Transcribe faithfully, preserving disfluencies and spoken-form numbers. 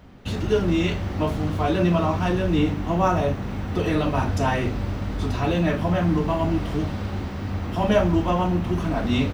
คิดเรื่องนี้มาฟูมไฟเรื่องนี้มาร้องไห้เรื่องนี้เพราะว่าอะไรตัวเองลำบากใจสุดท้ายเรื่องไงพ่อแม่มึงรู้ป่ะว่ามึงทุกข์พ่อแม่มึงรู้ป่ะว่ามึงทุกข์ขนาดนี้